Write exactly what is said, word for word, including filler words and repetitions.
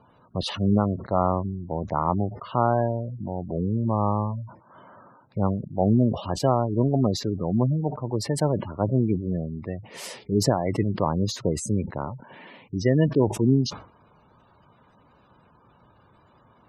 뭐 장난감, 뭐 나무 칼, 뭐 목마, 그냥 먹는 과자 이런 것만 있어도 너무 행복하고 세상을 다 가진 기분이었는데 요새 아이들은 또 아닐 수가 있으니까 이제는 또 본인